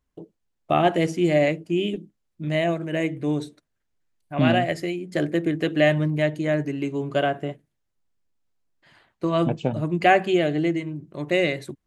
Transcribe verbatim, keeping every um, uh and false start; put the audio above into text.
बात ऐसी है कि मैं और मेरा एक दोस्त, हमारा हम्म। ऐसे ही चलते फिरते प्लान बन गया कि यार दिल्ली घूम कर आते हैं। तो अब अच्छा। हम क्या किए, अगले दिन उठे,